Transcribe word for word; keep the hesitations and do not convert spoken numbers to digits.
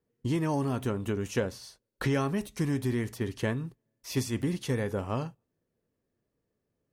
Yine ona döndüreceğiz. Kıyamet günü diriltirken sizi bir kere daha